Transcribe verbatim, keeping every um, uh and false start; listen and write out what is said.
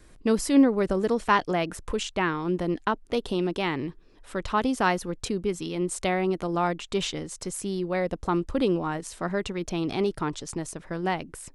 No sooner were the little fat legs pushed down than up they came again, for Totty's eyes were too busy in staring at the large dishes to see where the plum pudding was for her to retain any consciousness of her legs.